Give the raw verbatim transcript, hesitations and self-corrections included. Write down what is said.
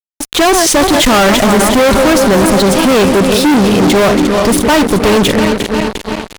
Just such a charge as a skilled horseman such as Haig would keenly enjoy, despite the danger.